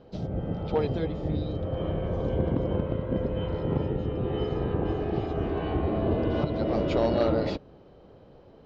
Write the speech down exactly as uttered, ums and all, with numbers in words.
twenty, thirty feet. Look at my trolling ladders.